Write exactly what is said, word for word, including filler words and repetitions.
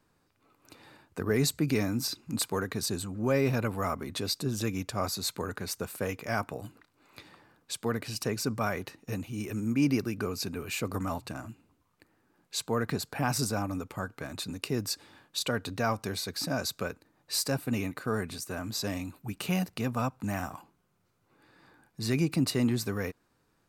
The race begins, and Sportacus is way ahead of Robbie, just as Ziggy tosses Sportacus the fake apple. Sportacus takes a bite, and he immediately goes into a sugar meltdown. Sportacus passes out on the park bench, and the kids start to doubt their success, but Stephanie encourages them, saying, "We can't give up now." Ziggy continues the race.